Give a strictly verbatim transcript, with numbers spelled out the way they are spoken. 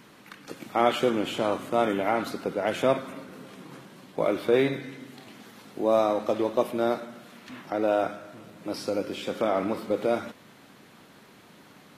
عاشر من الشهر الثاني لعام ستة عشر وألفين، وقد وقفنا على مسألة الشفاعة المثبتة